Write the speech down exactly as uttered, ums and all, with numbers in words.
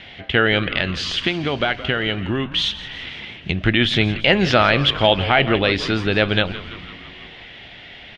and sphingobacterium groups in producing enzymes called hydrolases that evidently